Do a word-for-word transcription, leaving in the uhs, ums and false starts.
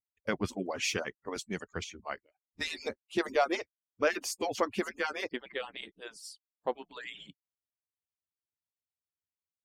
it was always Shaq. It was never Christian Laettner. Then Kevin Garnett. Lads, thoughts on Kevin Garnett? Kevin Garnett is probably